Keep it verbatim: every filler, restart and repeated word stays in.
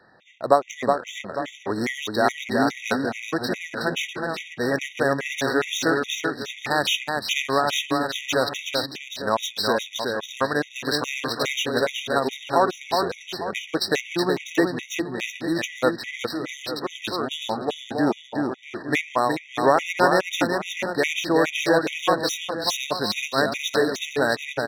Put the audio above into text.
about about were you yeah yeah which country they had family hash hash just just you know so permanent hard hard which they human dignity do do meanwhile right on it get short get on the land back